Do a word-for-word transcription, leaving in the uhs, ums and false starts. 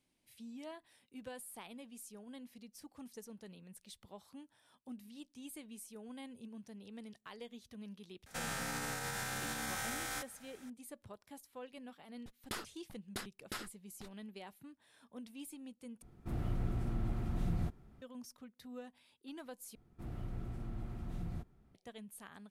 vier über seine Visionen für die Zukunft des Unternehmens gesprochen und wie diese Visionen im Unternehmen in alle Richtungen gelebt werden. Ich freue mich, dass wir in dieser Podcast-Folge noch einen vertiefenden Blick auf diese Visionen werfen und wie sie mit den Führungskultur, Innovation, weiteren Zahnrädern